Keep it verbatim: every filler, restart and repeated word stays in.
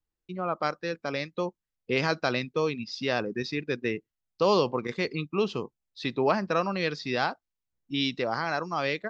niño a la parte del talento es al talento inicial, es decir, desde todo, porque es que incluso si tú vas a entrar a una universidad y te vas a ganar una beca,